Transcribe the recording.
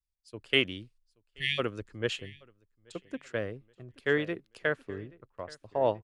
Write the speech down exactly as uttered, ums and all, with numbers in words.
So Katie, out of the commission, took the tray and carried it carefully across the hall.